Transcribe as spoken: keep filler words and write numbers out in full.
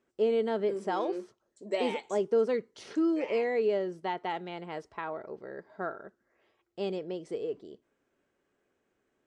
in and of itself. Mm-hmm. That. Is, like, those are two that. areas that that man has power over her. And it makes it icky.